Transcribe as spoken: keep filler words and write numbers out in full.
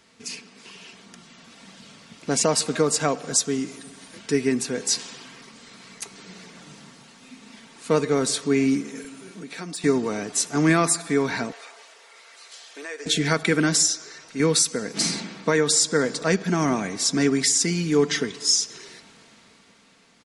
Let's ask for God's help as we dig into it. Father God, we, we come to your words and we ask for your help. We know that you have given us your Spirit. By your Spirit, open our eyes. May we see your truths.